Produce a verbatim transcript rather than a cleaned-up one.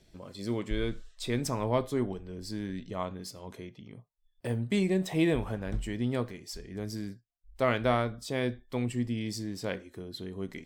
嘛，其实我觉得前场的话最稳的是 Giannis 然后 K D 嘛 ，M B 跟 Tatum 很难决定要给谁，但是当然大家现在东区第一是塞尔提克，所以会给